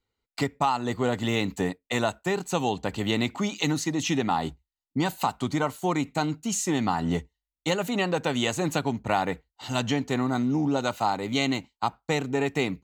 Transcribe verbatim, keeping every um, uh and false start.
Che palle quella cliente, è la terza volta che viene qui e non si decide mai. Mi ha fatto tirar fuori tantissime maglie e alla fine è andata via senza comprare. La gente non ha nulla da fare, viene a perdere tempo.